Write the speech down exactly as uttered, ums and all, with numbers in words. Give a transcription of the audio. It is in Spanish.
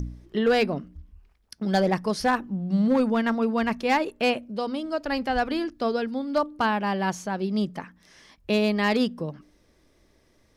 Luego, una de las cosas muy buenas, muy buenas que hay es domingo treinta de abril, todo el mundo para la Sabinita en Arico.